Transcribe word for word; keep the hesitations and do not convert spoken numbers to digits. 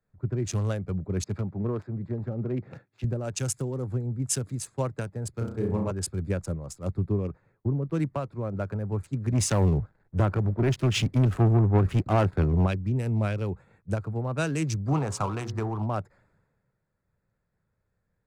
Cu treci online pe bucurești f m punct ro, sunt Vicențiu Andrei și de la această oră vă invit să fiți foarte atenți pe vorba despre viața noastră, a tuturor. Următorii patru ani, dacă ne vor fi gri sau nu, dacă Bucureștiul și Ilfovul vor fi altfel, mai bine, mai rău, dacă vom avea legi bune sau legi de urmat,